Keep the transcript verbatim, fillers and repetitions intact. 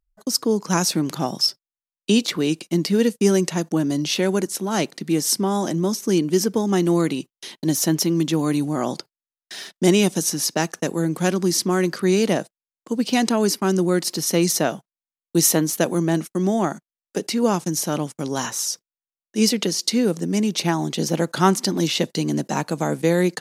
School Classroom Calls. Each week, intuitive feeling type women share what it's like to be a small and mostly invisible minority in a sensing majority world. Many of us suspect that we're incredibly smart and creative, but we can't always find the words to say so. We sense that we're meant for more, but too often settle for less. These are just two of the many challenges that are constantly shifting in the back of our very